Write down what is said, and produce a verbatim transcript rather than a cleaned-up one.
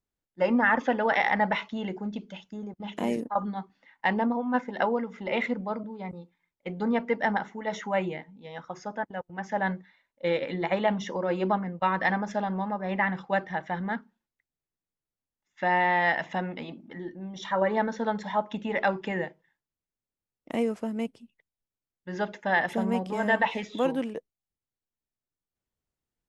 لان عارفه اللي هو انا بحكي لك وانتي بتحكي لي، بنحكي ايوه. لاصحابنا. انما هم في الاول وفي الاخر برضو يعني الدنيا بتبقى مقفوله شويه، يعني خاصه لو مثلا آه، العيله مش قريبه من بعض. انا مثلا ماما بعيده عن اخواتها، فاهمه؟ ف فمش حواليها مثلا صحاب كتير او كده. ايوه فهماكي. بالظبط. ف... فهماكي فالموضوع ده يعني. برضو بحسه.